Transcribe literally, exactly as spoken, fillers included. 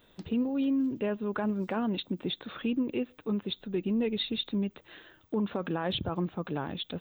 Ein Pinguin, der so ganz und gar nicht mit sich zufrieden ist und sich zu Beginn der Geschichte mit Unvergleichbarem vergleicht. Das